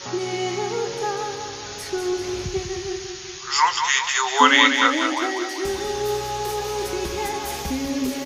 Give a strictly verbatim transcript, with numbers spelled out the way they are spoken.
Жуткие теории.